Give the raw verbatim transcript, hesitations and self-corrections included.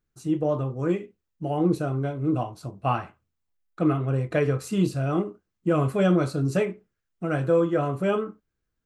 子播道會網上嘅五堂崇拜。今日我哋繼續思想約翰福音嘅信息，我嚟到約翰福音